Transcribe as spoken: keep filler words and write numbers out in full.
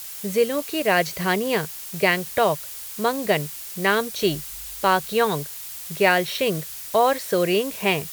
जिलों की राजधानियाँ गैंगटौक, मंगन, नामची, पाक्यौंग, ग्यालशिंग और सोरेंग हैं।